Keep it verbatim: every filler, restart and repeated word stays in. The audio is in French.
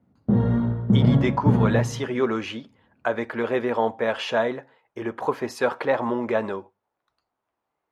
Il y découvre l'assyriologie avec le révérend père Scheil et le professeur Clermont-Ganneau.